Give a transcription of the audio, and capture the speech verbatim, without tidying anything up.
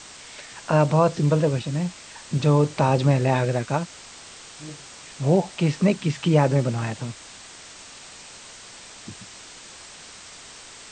आ, बहुत सिंपल सा क्वेश्चन है. जो ताजमहल है आगरा का, वो किसने किसकी याद में बनवाया था?